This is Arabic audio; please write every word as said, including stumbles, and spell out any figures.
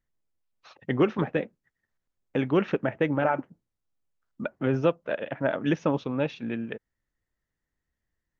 الجولف محتاج الجولف محتاج ملعب. بالظبط، احنا لسه ما وصلناش